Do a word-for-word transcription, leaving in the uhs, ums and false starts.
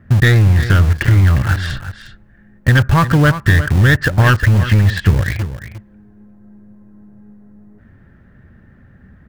Days of Chaos, an apocalyptic lit R P G story.